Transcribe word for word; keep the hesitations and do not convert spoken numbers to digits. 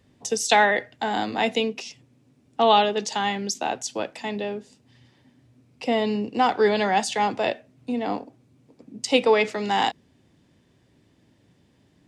to start. Um, I think a lot of the times that's what kind of can not ruin a restaurant, but, you know, take away from that.